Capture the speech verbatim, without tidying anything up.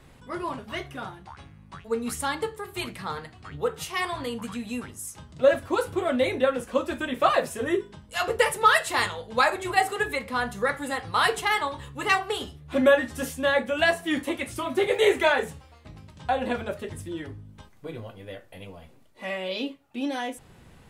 We're going to VidCon. When you signed up for VidCon, what channel name did you use? Well, I of course put our name down as Culture thirty-five, silly! Yeah, but that's my channel! Why would you guys go to VidCon to represent my channel without me? I managed to snag the last few tickets, so I'm taking these guys! I didn't have enough tickets for you. We didn't want you there anyway. Hey, be nice.